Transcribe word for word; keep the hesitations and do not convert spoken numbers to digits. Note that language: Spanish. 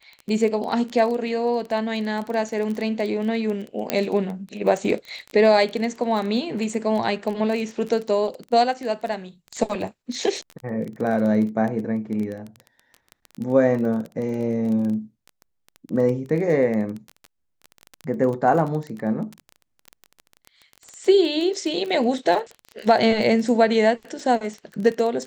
Dice como, ay, qué aburrido Bogotá, no hay nada por hacer un treinta y uno y un, u- el uno y vacío. Pero hay quienes como a mí, dice como, ay, cómo lo disfruto todo, toda la ciudad para mí, sola. Eh, claro, hay paz y tranquilidad. Bueno, eh, me dijiste que, que te gustaba la música, ¿no? Sí, sí, me gusta va- en, en su variedad, tú sabes, de todos los